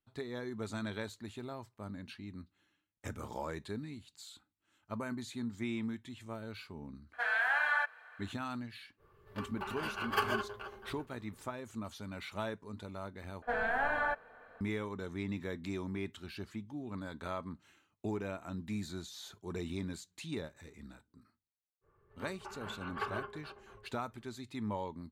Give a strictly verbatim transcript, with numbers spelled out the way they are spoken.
hatte er über seine restliche Laufbahn entschieden. Er bereute nichts, aber ein bisschen wehmütig war er schon. Mechanisch und mit größtem Ernst schob er die Pfeifen auf seiner Schreibunterlage herum. Mehr oder weniger geometrische Figuren ergaben oder an dieses oder jenes Tier erinnerten. Rechts auf seinem Schreibtisch stapelte sich die Morgen